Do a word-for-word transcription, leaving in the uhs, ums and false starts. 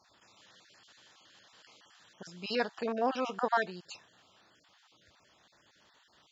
Сбер, ты можешь говорить.